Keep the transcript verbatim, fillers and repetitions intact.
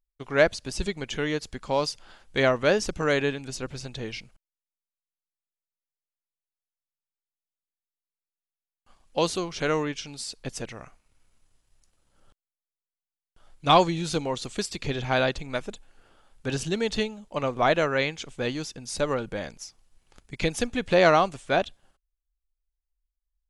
to grab specific materials because they are well separated in this representation. Also shadow regions, et cetera. Now we use a more sophisticated highlighting method that is limiting on a wider range of values in several bands. We can simply play around with that